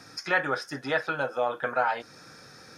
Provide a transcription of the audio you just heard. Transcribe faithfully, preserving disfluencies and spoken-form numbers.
Disgled yw astudiaeth flynyddol Gymraeg.